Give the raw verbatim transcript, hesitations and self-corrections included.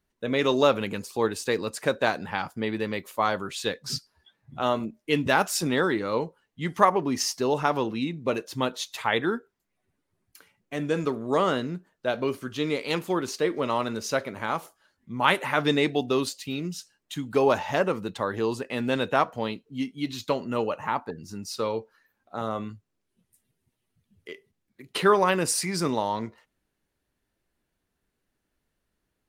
They made eleven against Florida State. Let's cut that in half. Maybe they make five or six. Um, in that scenario, you probably still have a lead, but it's much tighter. And then the run that both Virginia and Florida State went on in the second half might have enabled those teams to go ahead of the Tar Heels. And then at that point, you, you just don't know what happens. And so um, it, Carolina season long,